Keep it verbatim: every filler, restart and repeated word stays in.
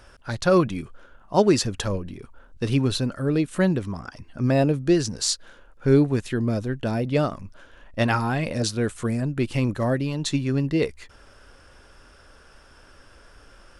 I told you, always have told you, that he was an early friend of mine, a man of business, who, with your mother, died young, and I, as their friend, became guardian to you and Dick.